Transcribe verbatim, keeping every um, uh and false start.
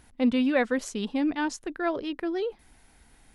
"And do you ever see him?" asked the girl eagerly.